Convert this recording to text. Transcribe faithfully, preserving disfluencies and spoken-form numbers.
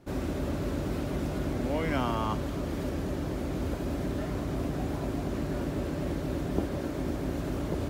ごいな。